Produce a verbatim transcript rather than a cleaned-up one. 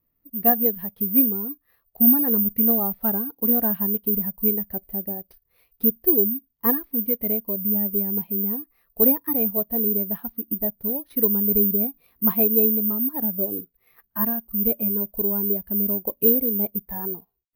Gavious Hakizima kumana na mutino wa bara uria urahanĩkĩire hakuhĩ na Kaptagat. Kiptum arabunjĩte rekondi ya thĩ ya mahenya kuria arehotanĩire thahabu ithatũ cirũmanĩrĩire mahenya-inĩ ma marathon. Arakuire ena ũkũrũ wa mĩaka mĩrongo ĩrĩ na ĩtano.